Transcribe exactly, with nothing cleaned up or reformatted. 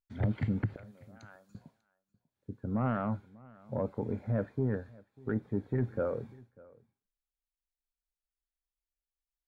nineteen seventy-nine to tomorrow, look what we have here, three two two code.